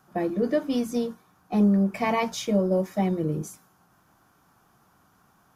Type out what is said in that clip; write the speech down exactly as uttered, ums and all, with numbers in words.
by Ludovisi and Caracciolo families.